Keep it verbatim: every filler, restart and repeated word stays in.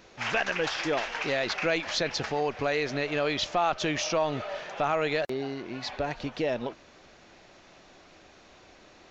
Venomous shot. Yeah, it's great centre forward play, isn't it? You know, he's far too strong for Harrogate. He's back again. Look.